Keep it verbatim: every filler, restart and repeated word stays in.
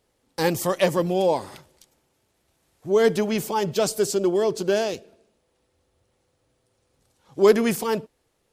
and forevermore. Where do we find justice in the world today? Where do we find